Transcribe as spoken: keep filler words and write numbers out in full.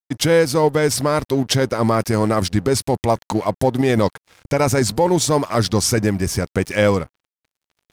ČSOB Smart účet a máte ho navždy bez poplatku a podmienok. Teraz aj s bonusom až do sedemdesiatpäť eur.